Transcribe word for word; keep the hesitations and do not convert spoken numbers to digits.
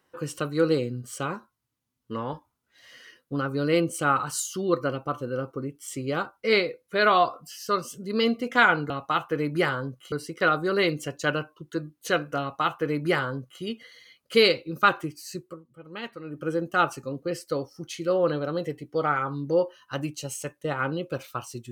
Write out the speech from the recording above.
Questa violenza, no, una violenza assurda da parte della polizia e però si son s dimenticando la parte dei bianchi, sì che la violenza c'è da tutte c'è dalla parte dei bianchi che infatti si p permettono di presentarsi con questo fucilone veramente tipo Rambo a diciassette anni per farsi